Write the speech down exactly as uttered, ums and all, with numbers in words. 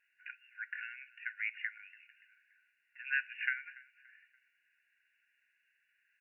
tools that come to reach your goals. And that's the truth.